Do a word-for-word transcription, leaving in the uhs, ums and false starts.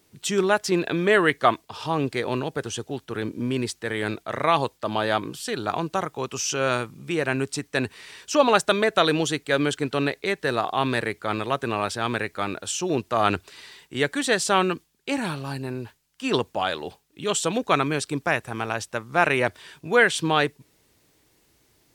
To Latin America-hanke on opetus- ja kulttuuriministeriön rahoittama ja sillä on tarkoitus viedä nyt sitten suomalaista metallimusiikkia myöskin tuonne Etelä-Amerikan, latinalaisen Amerikan suuntaan. Ja kyseessä on eräänlainen kilpailu, jossa mukana myöskin päijäthämäläistä väriä. Where's My